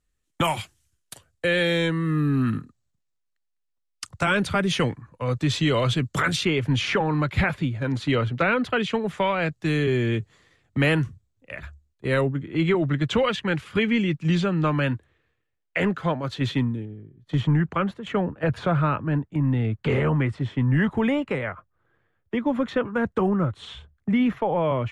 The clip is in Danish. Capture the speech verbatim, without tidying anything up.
Nå, øhm, der er en tradition, og det siger også brandchefen Sean McCarthy, han siger også, der er en tradition for, at øh, man, ja, det er oblig- ikke obligatorisk, men frivilligt, ligesom når man ankommer til sin, øh, til sin nye brandstation, at så har man en øh, gave med til sine nye kollegaer. Det kunne for eksempel være donuts, lige for at